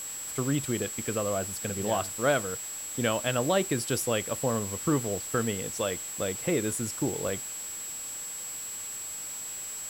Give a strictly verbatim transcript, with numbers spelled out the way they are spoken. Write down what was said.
to retweet it because otherwise it's going to be yeah. lost forever, you know. And a like is just like a form of approval for me. It's like like hey, this is cool. Like